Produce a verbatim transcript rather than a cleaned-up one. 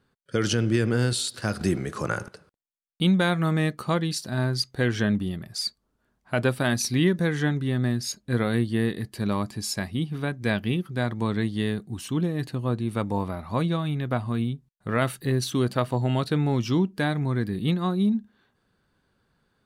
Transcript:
پرژن بی ام اس تقدیم می کند. این برنامه کاری است از پرژن بی ام اس. هدف اصلی پرژن بی ام اس ارائه اطلاعات صحیح و دقیق درباره اصول اعتقادی و باورهای آیین بهایی، رفع سوء تفاهمات موجود در مورد این آیین